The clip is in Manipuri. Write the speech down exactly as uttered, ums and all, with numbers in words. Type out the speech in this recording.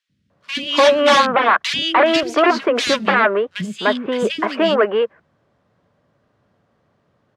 ꯍꯣꯏ ꯏꯌꯥꯝꯕ, ꯑꯩ ꯕꯤꯟꯁꯤꯡꯁꯨ ꯄꯥꯝꯃꯤ꯫ ꯃꯁꯤ ꯑꯁꯦꯡꯕꯒꯤ